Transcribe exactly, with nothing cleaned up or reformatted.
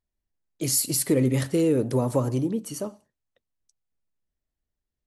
Est-ce, est-ce que la liberté euh, doit avoir des limites, c'est ça?